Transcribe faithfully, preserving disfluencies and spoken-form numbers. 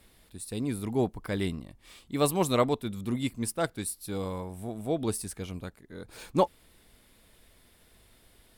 То есть они из другого поколения. И, возможно, работают в других местах, то есть э, в, в области, скажем так. Э, но